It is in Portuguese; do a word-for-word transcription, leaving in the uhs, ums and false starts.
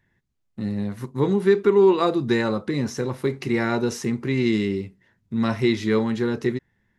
É, v- vamos ver pelo lado dela. Pensa, ela foi criada sempre numa região onde ela teve